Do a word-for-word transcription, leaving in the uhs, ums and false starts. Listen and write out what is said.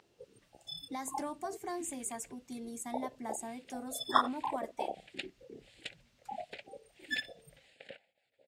Las tropas francesas utilizan la Plaza de Toros como cuartel.